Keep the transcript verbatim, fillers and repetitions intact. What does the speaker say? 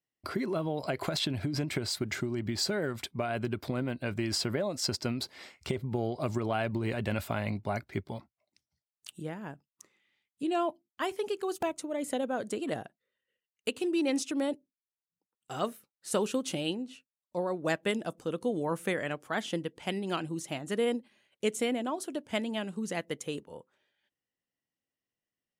Crete level, I question whose interests would truly be served by the deployment of these surveillance systems capable of reliably identifying Black people. Yeah. You know, I think it goes back to what I said about data. It can be an instrument of social change or a weapon of political warfare and oppression, depending on whose hands it in, it's in, and also depending on who's at the table.